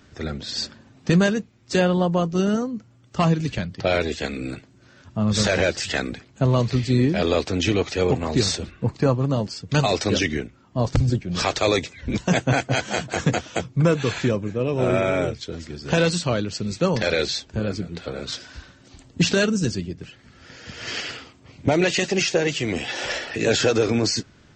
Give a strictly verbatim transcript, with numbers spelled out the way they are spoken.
Diləmsiz. Deməli, Cəlilabadın Tahirli kəndi. Tahirli kəndindən. Sərhəd kəndi. əlli altıncı il? əlli altıncı il oktyabrın altısı. Oktyabrın altısı. altıncı gün. altıncı gün. Xatalı gün. Mən də oktyabrda. Hə, çox gözəl. Tərəzi sayılırsınız da onu? Tərəzi. Tərəzi. Tərəzi. İşləriniz necə gedir? Məmləkətin işləri kimi yaşadığımız